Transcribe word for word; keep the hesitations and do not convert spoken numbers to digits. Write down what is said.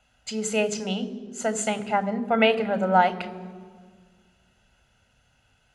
Do you say to me, says Saint Kevin, for making her the like?